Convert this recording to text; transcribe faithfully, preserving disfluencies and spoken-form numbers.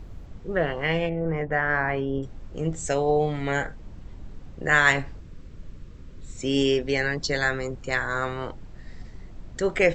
Bene, dai, insomma, dai, sì, via, non ci lamentiamo. Tu che